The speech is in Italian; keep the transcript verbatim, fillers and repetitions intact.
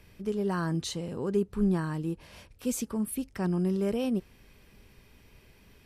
delle lance o dei pugnali che si conficcano nelle reni